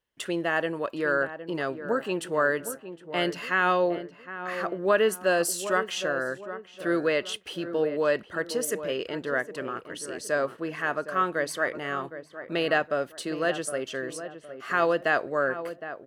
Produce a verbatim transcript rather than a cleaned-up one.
between that and what you're, and you know, you're, working towards, you know, working towards and how, and how, how what is the structure, structure through which people through which would people participate would in direct participate democracy. In direct so if we have a so Congress right now Congress right made up of two legislatures, two legislatures, how would that work? How would that